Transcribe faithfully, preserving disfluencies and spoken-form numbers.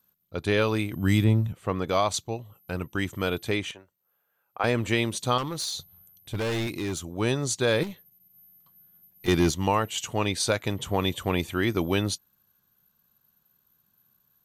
a daily reading from the Gospel, and a brief meditation. I am James Thomas. Today is Wednesday. It is March twenty-second, twenty twenty-three. The Wednesday